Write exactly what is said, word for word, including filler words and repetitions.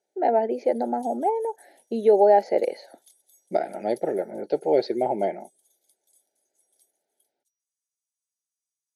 me vas diciendo más o menos y yo voy a hacer eso. Bueno, no hay problema, yo te puedo decir más o menos.